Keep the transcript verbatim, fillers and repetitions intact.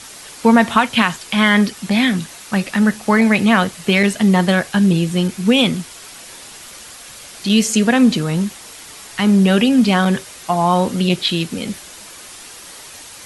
for my podcast. And bam, like I'm recording right now. There's another amazing win. Do you see what I'm doing? I'm noting down all the achievements.